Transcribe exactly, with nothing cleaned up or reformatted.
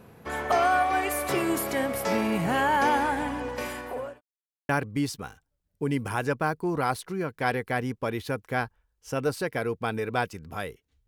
दुई हजार बिसमा उनी भाजपाको राष्ट्रिय कार्यकारी परिषदका सदस्यका रूपमा निर्वाचित भए।